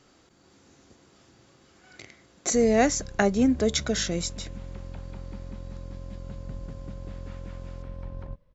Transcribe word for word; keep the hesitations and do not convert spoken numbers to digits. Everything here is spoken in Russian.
cs один точка шесть